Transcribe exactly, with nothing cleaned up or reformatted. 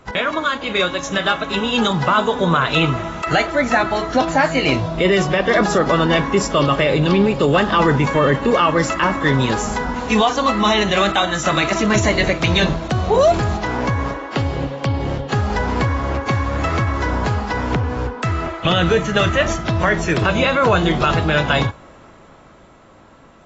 Pero mga antibiotics na dapat iniinom bago kumain. Like for example, cloxacillin. It is better absorbed on an empty stomach kaya inumin mo ito one hour before or two hours after meals. Iwasan magmahal ng dalawang taon ng sabay kasi may side effect din yun. Woo! Mga good to know tips, part two. Have you ever wondered bakit meron tayong